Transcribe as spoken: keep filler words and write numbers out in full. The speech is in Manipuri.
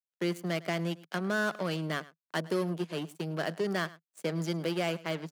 ꯐ꯭ꯔꯤꯖ ꯃꯦꯀꯥꯅꯤꯛ ꯑꯃ ꯑꯣꯏꯅ ꯑꯗꯣꯝꯒꯤ ꯍꯩꯁꯤꯡꯕ ꯑꯗꯨꯅ ꯁꯦꯝꯖꯤꯟꯕ ꯌꯥꯏ ꯍꯥꯏꯕꯁꯤ